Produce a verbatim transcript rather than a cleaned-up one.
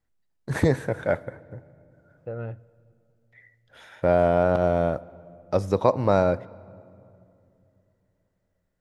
تمام. ف أصدقاء ما